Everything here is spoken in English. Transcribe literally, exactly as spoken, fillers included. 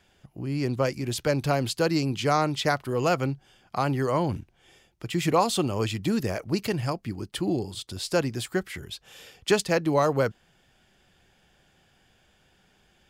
We invite you to spend time studying John chapter eleven on your own. But you should also know as you do that, we can help you with tools to study the Scriptures. Just head to our web.